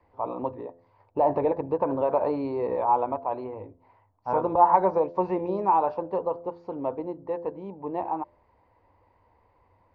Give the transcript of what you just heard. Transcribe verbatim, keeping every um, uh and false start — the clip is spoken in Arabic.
على الموديل يعني. لا انت جالك الداتا من غير اي علامات عليها يعني. تستخدم بقى حاجه زي الفوزي مين علشان تقدر تفصل ما بين الداتا دي بناء